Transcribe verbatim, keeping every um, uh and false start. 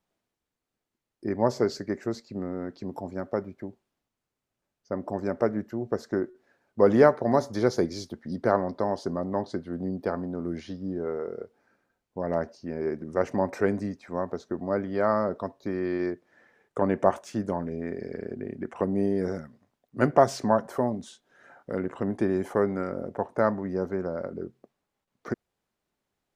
Et moi, ça, c'est quelque chose qui me, qui me convient pas du tout. Ça me convient pas du tout parce que bon, l'I A, pour moi, c'est- déjà, ça existe depuis hyper longtemps. C'est maintenant que c'est devenu une terminologie euh, voilà, qui est vachement trendy, tu vois. Parce que moi, l'I A, quand, t'es- quand on est parti dans les, les, les premiers, euh, même pas smartphones, euh, les premiers téléphones euh, portables où il y avait la, le